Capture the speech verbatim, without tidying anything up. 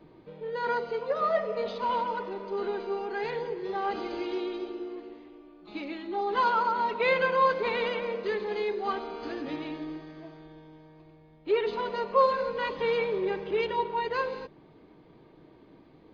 Le rossignol qui chante tout le jour et la nuit, qu'il n'en a qu'une rosée du joli mois de mai. Il chante pour les filles qui n'ont point de